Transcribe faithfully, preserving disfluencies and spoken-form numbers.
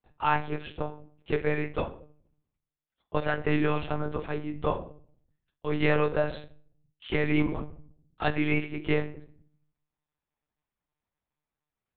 άγευστο και περιττό. Όταν τελειώσαμε το φαγητό, ο γέροντας Χερίμων αντιλήφθηκε